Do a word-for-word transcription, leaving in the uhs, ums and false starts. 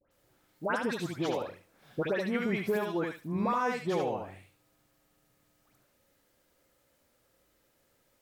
Not just with joy, but that you be filled with my joy.